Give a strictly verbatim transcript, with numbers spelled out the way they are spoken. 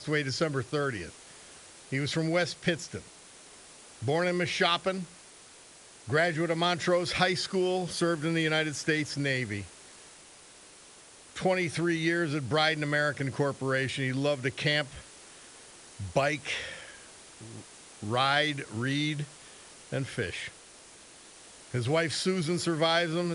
Away December thirtieth. He was from West Pittston. Born in Mashopin, graduate of Montrose High School, served in the United States Navy. twenty-three years at Bryden American Corporation. He loved to camp, bike, ride, read, and fish. His wife Susan survives him.